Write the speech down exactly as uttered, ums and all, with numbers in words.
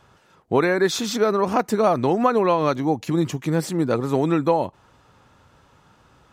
월요일에 실시간으로 하트가 너무 많이 올라와가지고 기분이 좋긴 했습니다. 그래서 오늘도